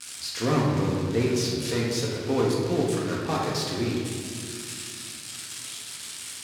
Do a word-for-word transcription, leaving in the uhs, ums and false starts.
Strung with dates and figs that the boys pulled from their pockets to eat.